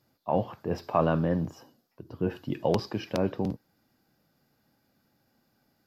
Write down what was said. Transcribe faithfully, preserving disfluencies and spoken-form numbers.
Auch des Parlaments betrifft die Ausgestaltung